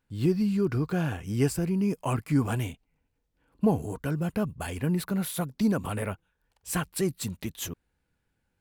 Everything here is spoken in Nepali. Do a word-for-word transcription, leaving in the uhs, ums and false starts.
यदि यो ढोका यसरी नै अड्कियो भने म होटलबाट बाहिर निस्कन सक्दिनँ भनेर साँच्चै चिन्तित छु।